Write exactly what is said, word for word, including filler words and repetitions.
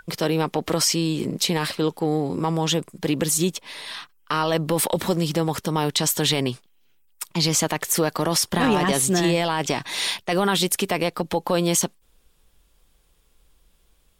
ktorý ma poprosí, či na chvíľku ma môže pribrzdiť, alebo v obchodných domoch to majú často ženy. Že sa tak chcú ako rozprávať no, a zdieľať. A tak ona vždycky tak ako pokojne sa